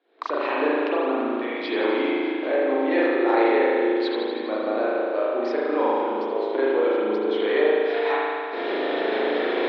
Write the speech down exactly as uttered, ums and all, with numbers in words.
سنحلل نظم الجهوي انه بياخذ العيان اللي بيسكن في منطقه ويسكنوهم في المستوصفات ولا في المستشفيات